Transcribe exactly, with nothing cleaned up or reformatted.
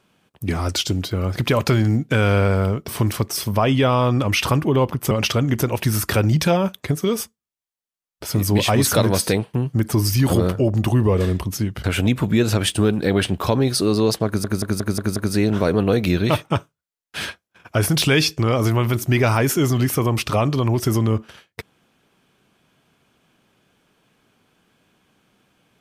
Ja, das stimmt, ja. Es gibt ja auch dann den, äh, von vor zwei Jahren am Strandurlaub gibt's ja, an Stränden gibt's dann oft dieses Granita. Kennst du das? Das ist dann so ich Eis muss gerade was denken. Mit so Sirup oben drüber dann im Prinzip. Ich habe schon nie probiert, das habe ich nur in irgendwelchen Comics oder sowas mal gesehen, war immer neugierig. Also ist nicht schlecht, ne? Also ich meine, wenn es mega heiß ist und du liegst da so am Strand und dann holst du dir so eine